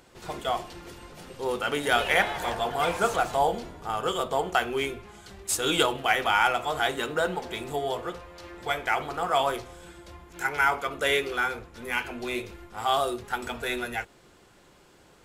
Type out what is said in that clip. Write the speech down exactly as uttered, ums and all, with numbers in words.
Không cho. Ừ, tại bây giờ ép cầu thủ mới rất là tốn, à, rất là tốn tài nguyên. Sử dụng bậy bạ là có thể dẫn đến một trận thua rất quan trọng. Mình nói rồi, thằng nào cầm tiền là nhà cầm quyền, à, thằng cầm tiền là nhà